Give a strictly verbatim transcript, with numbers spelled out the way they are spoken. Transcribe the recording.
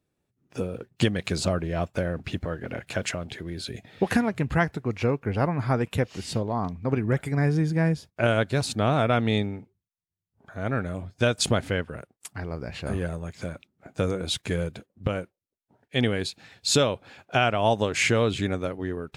the gimmick is already out there and people are going to catch on too easy. Well, kind of like in Practical Jokers. I don't know how they kept it so long. Nobody recognized these guys? Uh, I guess not. I mean, I don't know. That's my favorite. I love that show. Yeah, I like that. That is good. But anyways, so out of all those shows, you know, that we were